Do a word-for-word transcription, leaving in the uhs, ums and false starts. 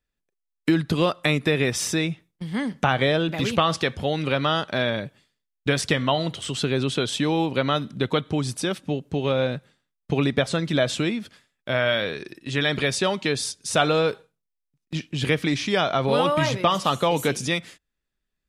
ultra intéressé mm-hmm. par elle. Ben puis oui. je pense qu'elle prône vraiment euh, de ce qu'elle montre sur ses réseaux sociaux, vraiment de quoi de positif pour, pour, euh, pour les personnes qui la suivent. Euh, j'ai l'impression que ça l'a... Je réfléchis à, à voix haute, ouais, puis j'y pense encore au c'est... quotidien.